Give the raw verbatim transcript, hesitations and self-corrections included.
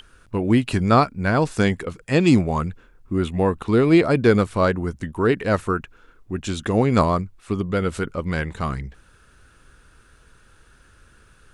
But we cannot now think of anyone who is more clearly identified with the great effort which is going on for the benefit of mankind.